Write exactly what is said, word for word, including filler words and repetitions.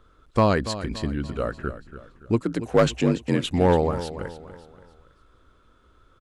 Besides, continued the doctor, look at the question in its moral aspect.